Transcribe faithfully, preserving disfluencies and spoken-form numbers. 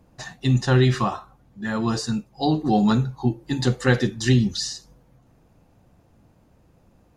In Tarifa, there was an old woman who interpreted dreams.